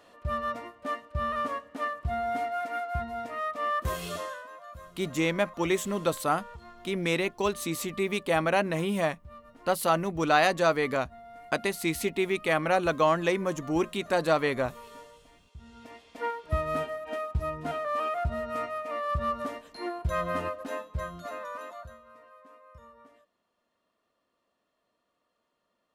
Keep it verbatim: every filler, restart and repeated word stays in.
ਕਿ ਜੇ ਮੈਂ ਪੁਲਿਸ ਨੂੰ ਦੱਸਾਂ ਕਿ ਮੇਰੇ ਕੋਲ ਸੀ ਸੀ ਟੀ ਵੀ ਕੈਮਰਾ ਨਹੀਂ ਹੈ, ਤਾਂ ਸਾਨੂੰ ਬੁਲਾਇਆ ਜਾਵੇਗਾ ਅਤੇ ਸੀ ਸੀ ਟੀ ਵੀ ਕੈਮਰਾ ਲਗਾਉਣ ਲਈ ਮਜਬੂਰ ਕੀਤਾ ਜਾਵੇਗਾ।